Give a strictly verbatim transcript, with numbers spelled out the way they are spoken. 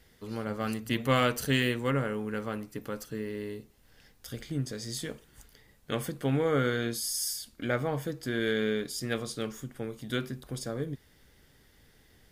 Heureusement, la V A R n'était pas très. Voilà, où la V A R n'était pas très. Très clean, ça c'est sûr. Mais en fait, pour moi, euh, la V A R, en fait, euh, c'est une avancée dans le foot pour moi qui doit être conservée.